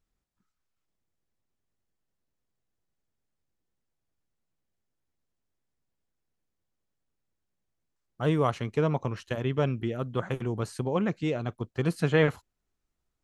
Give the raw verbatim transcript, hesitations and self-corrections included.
ايوه، عشان كده ما كانوش تقريبا بيأدوا حلو. بس بقول لك ايه، انا كنت لسه شايف